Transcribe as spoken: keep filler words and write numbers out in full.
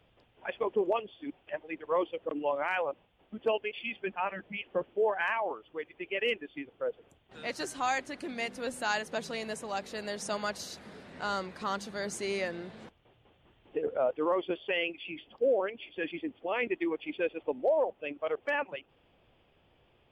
I spoke to one student, Emily DeRosa from Long Island, who told me she's been on her feet for four hours waiting to get in to see the president. It's just hard to commit to a side, especially in this election. There's so much um, controversy. and uh, DeRosa saying she's torn. She says she's inclined to do what she says is the moral thing, but her family